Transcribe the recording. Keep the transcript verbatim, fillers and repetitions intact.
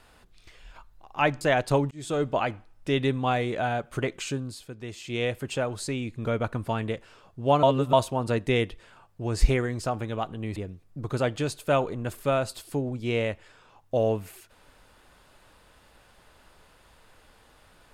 I'd say I told you so, but I did in my uh, predictions for this year for Chelsea. You can go back and find it. One of the last ones I did was hearing something about the new stadium, because I just felt in the first full year of